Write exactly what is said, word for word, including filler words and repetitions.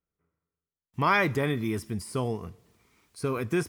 My identity has been stolen. So at this